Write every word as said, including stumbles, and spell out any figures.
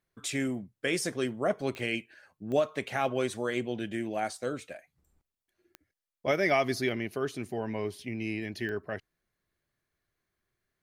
to basically replicate what the Cowboys were able to do last Thursday? Well, I think obviously, I mean, first and foremost, you need interior pressure.